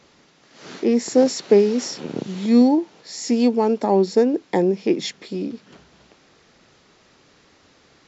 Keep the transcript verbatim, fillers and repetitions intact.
Acexspade You C one thousand and H P